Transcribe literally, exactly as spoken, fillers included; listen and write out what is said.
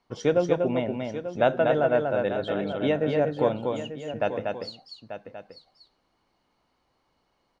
Porció del document, data de la data de les Olimpíades i Arconys, date.